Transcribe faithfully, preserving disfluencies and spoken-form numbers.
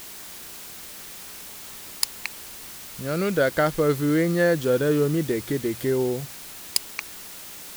Nyɔnu ɖeka ƒe viwoe nye dzɔɖeyomi ɖekɛɖekɛwo.